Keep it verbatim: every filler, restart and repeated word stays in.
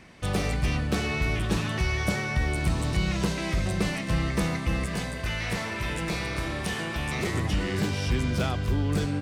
The magicians are pulling